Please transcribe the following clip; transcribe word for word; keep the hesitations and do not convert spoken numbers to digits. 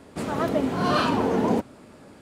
What happened?